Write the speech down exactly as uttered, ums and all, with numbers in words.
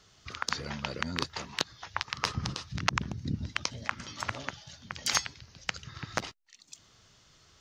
Será madre mía, ¿dónde estamos?